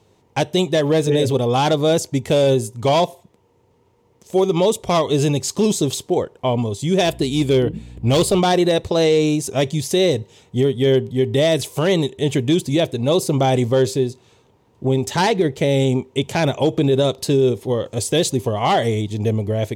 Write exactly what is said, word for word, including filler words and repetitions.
I think that resonates yeah. with a lot of us because golf, for the most part, is an exclusive sport. Almost, you have to either know somebody that plays, like you said, your your your dad's friend introduced you. You have to know somebody. Versus when Tiger came, it kind of opened it up to for especially for our age and demographic